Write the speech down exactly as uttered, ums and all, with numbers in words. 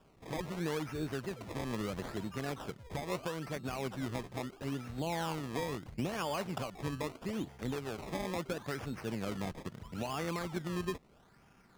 Buzzing noises, or just generally have a shitty connection. Telephone technology has come a long way. Now I can talk Timbuktu, and it will call out that person sitting out next to me. Why am I giving you this